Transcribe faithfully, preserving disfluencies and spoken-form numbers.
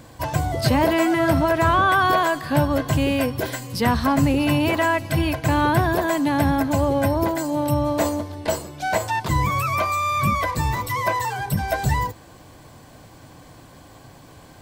चरण हो राघव के जहाँ मेरा ठिकाना हो।